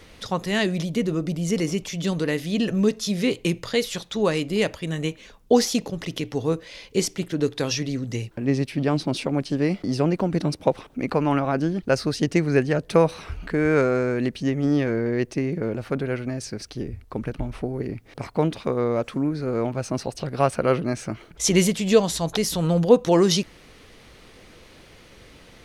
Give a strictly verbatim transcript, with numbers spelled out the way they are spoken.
trente et un a eu l'idée de mobiliser les étudiants de la ville, motivés et prêts surtout à aider après une année aussi compliquée pour eux, explique le docteur Julie Houdet. Les étudiants sont surmotivés, ils ont des compétences propres. Mais comme on leur a dit, la société vous a dit à tort que euh, l'épidémie euh, était euh, la faute de la jeunesse, ce qui est complètement faux. Et par contre, euh, à Toulouse, euh, on va s'en sortir grâce à la jeunesse. Si les étudiants en santé sont nombreux, pour logique